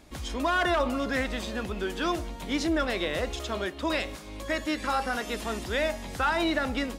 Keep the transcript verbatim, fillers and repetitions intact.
주말에 업로드해주시는 분들 중 이십 명에게 추첨을 통해 패티 타와타나키 선수의 사인이 담긴